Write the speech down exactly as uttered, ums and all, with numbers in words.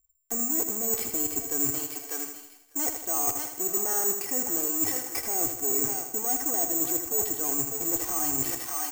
And what motivated them? Let's start with a man codenamed Curveball, who Michael Evans reported on in the Times.